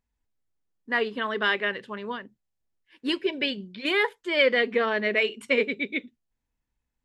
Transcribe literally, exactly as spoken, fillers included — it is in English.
No, you can only buy a gun at twenty-one. You can be gifted a gun at eighteen.